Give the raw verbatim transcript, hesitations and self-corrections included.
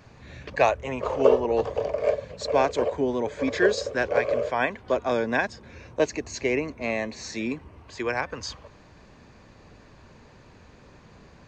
got any cool little spots or cool little features that I can find. But other than that, let's get to skating and see see what happens.